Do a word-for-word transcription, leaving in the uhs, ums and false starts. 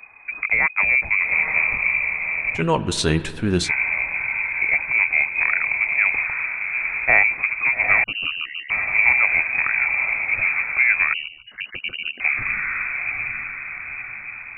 Do not received through this.